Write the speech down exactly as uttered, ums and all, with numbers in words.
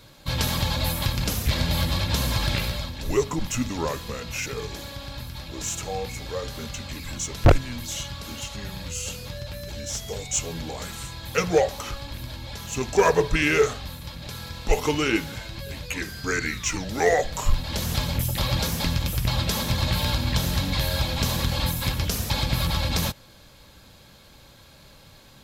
Welcome to the Rockman Show. It's time for Rockman to give his opinions, his views, and his thoughts on life and rock. So grab a beer, buckle in, and get ready to rock.